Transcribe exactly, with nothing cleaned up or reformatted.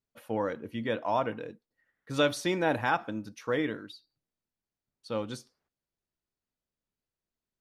for it if you get audited, because I've seen that happen to traders. So just